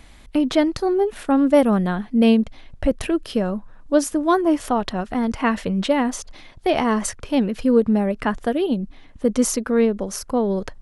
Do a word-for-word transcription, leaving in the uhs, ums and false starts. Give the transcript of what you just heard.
A gentleman from Verona named Petruchio was the one they thought of, and, half in jest, they asked him if he would marry Catherine, the disagreeable scold.